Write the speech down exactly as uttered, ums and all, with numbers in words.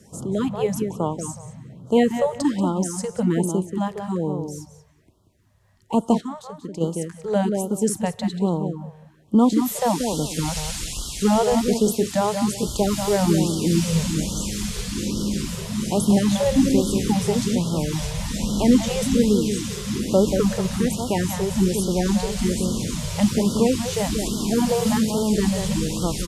light years across, they are thought to house supermassive black holes. At the heart of the disk lurks the suspected hole, not itself lit up, rather it is the darkest of dark realms in the universe. As matter in the disk falls into the hole, energy is released, both from compressed gases in the surrounding disk and from great jets hurling matter and energy across